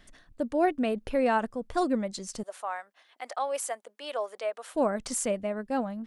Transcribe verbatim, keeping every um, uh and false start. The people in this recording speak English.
The board made periodical pilgrimages to the farm, and always sent the beadle the day before to say they were going.